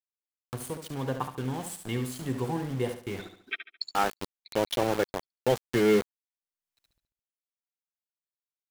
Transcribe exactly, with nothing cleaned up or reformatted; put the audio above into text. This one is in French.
un sentiment d'appartenance, mais aussi de grande liberté. Ah, je suis entièrement d'accord. Je pense que